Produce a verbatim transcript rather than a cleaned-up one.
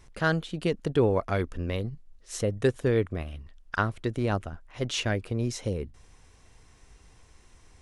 "Can't you get the door open, then?" said the third man, after the other had shaken his head.